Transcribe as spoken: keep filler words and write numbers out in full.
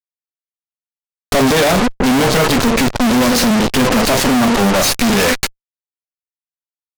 Aldea, demokratikoki konduatzen dute plataformako bazkideek.